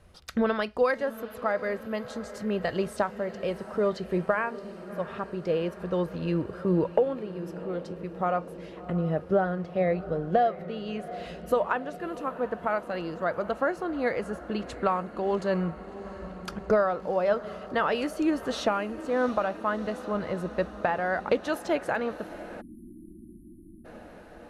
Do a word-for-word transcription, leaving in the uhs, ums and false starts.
One of my gorgeous subscribers mentioned to me that Lee Stafford is a cruelty-free brand, so happy days for those of you who only use cruelty-free products and you have blonde hair, you will love these. So I'm just going to talk about the products that I use, right? Well, the first one here is this Bleach Blonde Golden Girl Oil. Now, I used to use the Shine Serum, but I find this one is a bit better. It just takes any of the